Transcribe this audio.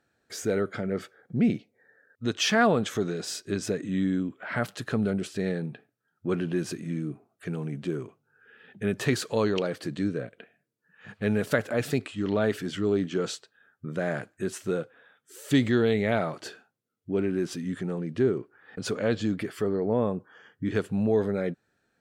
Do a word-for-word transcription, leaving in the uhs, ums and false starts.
that are kind of me. The challenge for this is that you have to come to understand what it is that you can only do. And it takes all your life to do that. And in fact, I think your life is really just that. It's the figuring out what it is that you can only do. And so as you get further along, you have more of an idea